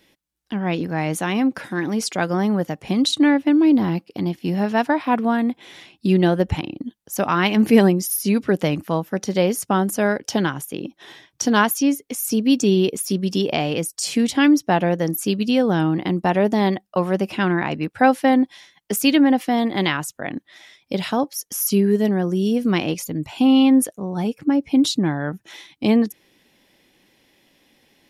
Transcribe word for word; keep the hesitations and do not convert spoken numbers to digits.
All right, you guys, I am currently struggling with a pinched nerve in my neck, and if you have ever had one, you know the pain. So I am feeling super thankful for today's sponsor, Tanasi. Tanasi's C B D C B D A is two times better than C B D alone and better than over-the-counter ibuprofen, acetaminophen, and aspirin. It helps soothe and relieve my aches and pains like my pinched nerve, and